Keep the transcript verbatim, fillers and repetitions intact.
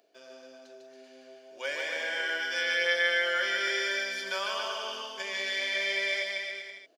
Where there is no pain.